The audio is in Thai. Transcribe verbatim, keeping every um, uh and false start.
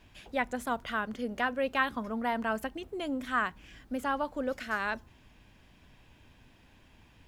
อยากจะสอบถามถึงการบริการของโรงแรมเราสักนิดนึงค่ะไม่ทราบว่าคุณลูกค้า